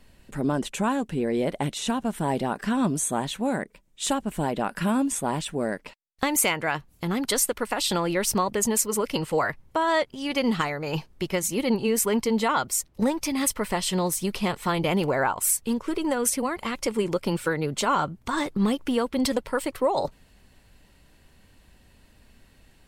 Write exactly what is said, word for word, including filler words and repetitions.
per month trial period at shopify.com slash work. Shopify.com slash work. I'm Sandra, and I'm just the professional your small business was looking for. But you didn't hire me because you didn't use LinkedIn Jobs. LinkedIn has professionals you can't find anywhere else, including those who aren't actively looking for a new job but might be open to the perfect role.